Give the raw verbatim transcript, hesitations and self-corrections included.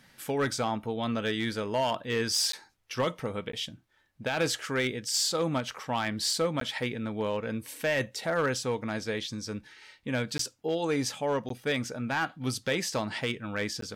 For example, one that I use a lot is drug prohibition. That has created so much crime, so much hate in the world, and fed terrorist organizations and, you know, just all these horrible things. And that was based on hate and racism.